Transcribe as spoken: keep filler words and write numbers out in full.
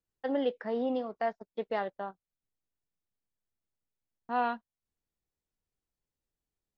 में लिखा ही नहीं होता है सच्चे प्यार का। हाँ।